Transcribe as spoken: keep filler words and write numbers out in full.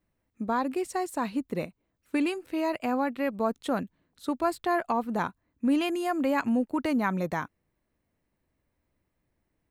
ᱵᱟᱨᱜᱮᱥᱟᱭ ᱥᱟᱹᱦᱤᱛ ᱨᱮ ᱯᱷᱤᱞᱤᱢ ᱯᱷᱮᱭᱟᱨ ᱮᱣᱟᱨᱰ ᱨᱮ ᱵᱚᱪᱪᱚᱱ ᱥᱩᱯᱟᱨᱥᱴᱟᱨ ᱚᱯᱷ ᱫᱟ ᱢᱤᱞᱮᱱᱤᱭᱟᱢ ᱨᱮᱭᱟᱜ ᱢᱩᱠᱩᱴᱮ ᱧᱟᱢ ᱞᱮᱫᱟ ᱾